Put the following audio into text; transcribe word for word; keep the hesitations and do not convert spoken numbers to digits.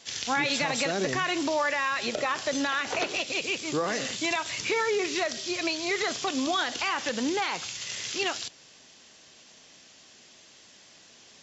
Right, you, you got to get the in. cutting board out. You've got the knife. Right. You know, here you just, I mean, you're just putting one after the next. You know.